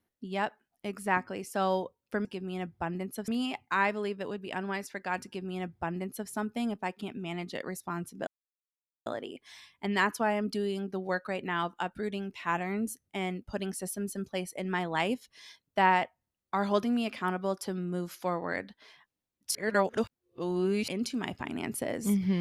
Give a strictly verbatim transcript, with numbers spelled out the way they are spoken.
Yep, exactly. So for me, give me an abundance of me. I believe it would be unwise for God to give me an abundance of something if I can't manage it responsibility. And that's why I'm doing the work right now of uprooting patterns and putting systems in place in my life that are holding me accountable to move forward into my finances. Mm-hmm.